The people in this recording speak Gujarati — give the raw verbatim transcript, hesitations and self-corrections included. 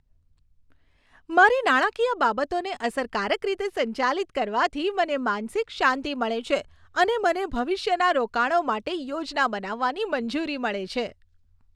મારી નાણાકીય બાબતોને અસરકારક રીતે સંચાલિત કરવાથી મને માનસિક શાંતિ મળે છે અને મને ભવિષ્યના રોકાણો માટે યોજના બનાવવાની મંજૂરી મળે છે.